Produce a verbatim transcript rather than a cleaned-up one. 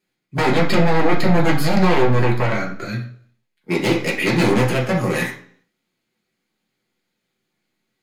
Beh, l'ultimo, l'ultimo Godzilla è uno del quaranta, eh. Vedi, è più di uno e trentanove.